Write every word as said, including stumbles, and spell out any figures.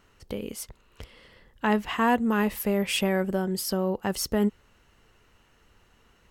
days. I've had my fair share of them, so I've spent